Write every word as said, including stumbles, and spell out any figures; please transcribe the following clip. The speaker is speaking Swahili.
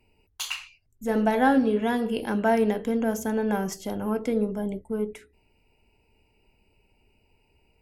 Zambarau ni rangi ambayo inapendwa sana na wasichana wote nyumbani kwetu.